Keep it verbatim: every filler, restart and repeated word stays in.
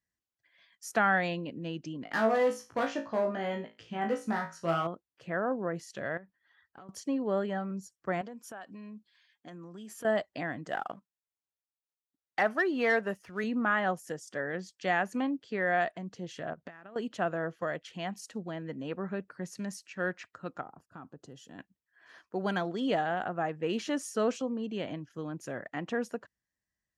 Starring Nadine Ellis, Portia Coleman, Candice Maxwell, Kara Royster, Eltony Williams, Brandon Sutton, and Lisa Arundel. Every year, the Three Mile Sisters, Jasmine, Kira, and Tisha, battle each other for a chance to win the neighborhood Christmas church cook-off competition. But when Aaliyah, a vivacious social media influencer, enters the